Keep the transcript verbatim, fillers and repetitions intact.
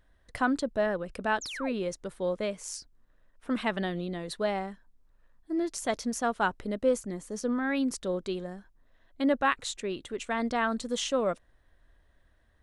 come to Berwick about three years before this, from heaven only knows where, and had set himself up in a business as a marine store dealer in a back street which ran down to the shore of